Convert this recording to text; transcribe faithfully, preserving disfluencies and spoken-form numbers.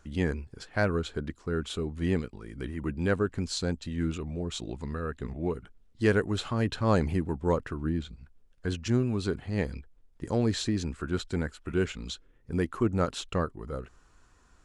begin, as Hatteras had declared so vehemently that he would never consent to use a morsel of American wood. Yet it was high time he were brought to reason. As June was at hand, the only season for distant expeditions, and they could not start without it.